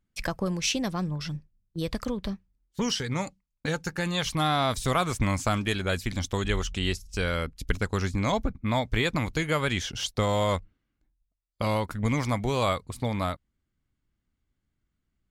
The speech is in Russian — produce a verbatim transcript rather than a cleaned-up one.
какой мужчина вам нужен. И это круто. Слушай, ну, это, конечно, все радостно, на самом деле, да, действительно, что у девушки есть э, теперь такой жизненный опыт, но при этом вот ты говоришь, что э, как бы нужно было, условно,